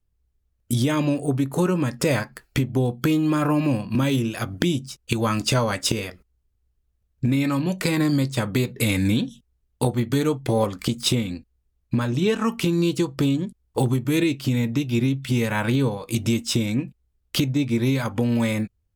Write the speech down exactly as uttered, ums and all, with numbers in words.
Yamo obikodo matek pi bor piny maromo mail abic I wang cawa acel. Nino mukene me cabit eni obibedo pol ki ceng, malieto ki ng'ico piny obibedo I kine digri piero aryo I dier ceng ki digri abongwen